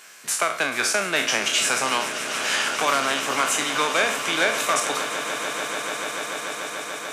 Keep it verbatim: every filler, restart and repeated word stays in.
Startem wiosennej części sezonowej. Pora na informacje ligowe. W Pile trwa spotkanie.